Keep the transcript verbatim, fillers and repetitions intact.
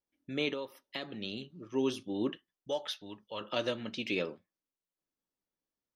Made of ebony, rosewood, boxwood or other material.